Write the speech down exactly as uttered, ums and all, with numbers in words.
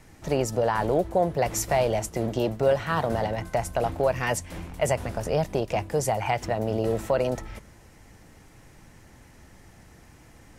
részből álló komplex fejlesztőgépből három elemet tesztel a kórház. Ezeknek az értéke közel hetven millió forint.